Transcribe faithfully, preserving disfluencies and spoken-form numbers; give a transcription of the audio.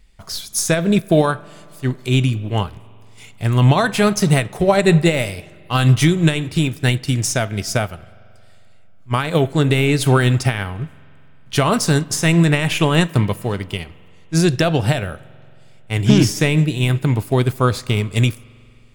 seventy-four through eighty-one. And Lamar Johnson had quite a day on June nineteenth, nineteen seventy-seven. My Oakland A's were in town. Johnson sang the national anthem before the game. This is a doubleheader. And he hmm. sang the anthem before the first game, and he